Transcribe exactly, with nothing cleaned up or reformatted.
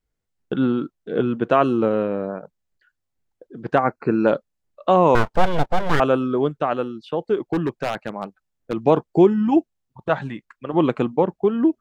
ال... البتاع ال... بتاعك ال... اه كله كله على ال... وانت على الشاطئ كله بتاعك يا معلم. البار كله متاح ليك، ما انا بقول لك البار كله